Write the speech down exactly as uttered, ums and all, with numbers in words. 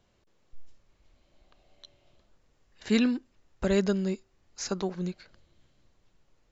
фильм преданный садовник